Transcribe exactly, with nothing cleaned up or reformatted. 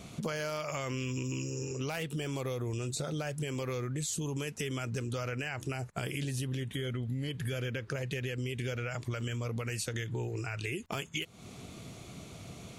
कतिपय लाइफ मेम्बरहरू हुनुहुन्छ, लाइफ मेम्बरहरूले सुरुमै त्यही माध्यमद्वारा नै आफ्ना इलिजिबिलिटीहरू मिट गरेर क्राइटेरिया मिट गरेर आफूलाई मेम्बर बनाइसकेको हुनाले